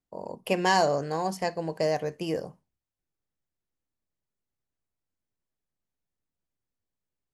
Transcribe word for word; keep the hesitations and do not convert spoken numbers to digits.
o quemado, ¿no? O sea, como que derretido.